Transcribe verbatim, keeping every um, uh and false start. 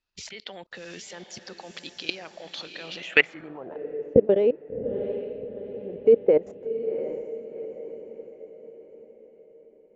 C'est donc heu, c'est un petit peu compliqué. À contre-cœur, j'ai choisi limonade. C'est vrai, je déteste.